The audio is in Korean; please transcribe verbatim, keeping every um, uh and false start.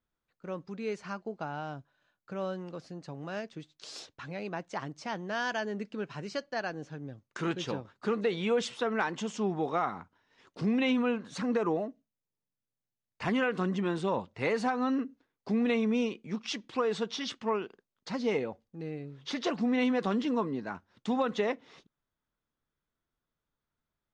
그런 불의의 사고가 그런 것은 정말 조, 방향이 맞지 않지 않나라는 느낌을 받으셨다라는 설명. 그렇죠. 그렇죠. 그런데 이월 십삼일 안철수 후보가 국민의힘을 상대로 단일화를 던지면서 대상은 국민의힘이 육십 퍼센트에서 칠십 퍼센트를 차지해요. 네. 실제로 국민의힘에 던진 겁니다. 두 번째,